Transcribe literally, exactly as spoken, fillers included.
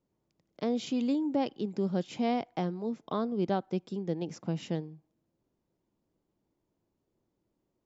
and she leaned back into her chair and moved on without taking the next question